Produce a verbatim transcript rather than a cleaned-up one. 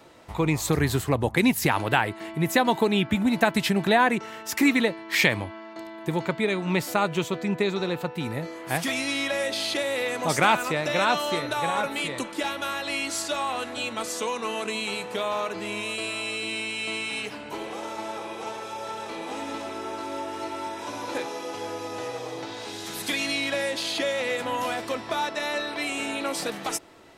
con il sorriso sulla bocca. Iniziamo, dai. Iniziamo con i pinguini tattici nucleari. Scrivile scemo. Devo capire un messaggio sottinteso delle fattine? Eh? Scrivile scemo. No, grazie, eh, grazie, grazie. Tu chiamali sogni, ma sono ricordi. Scrivile scemo, è colpa del vino se basta.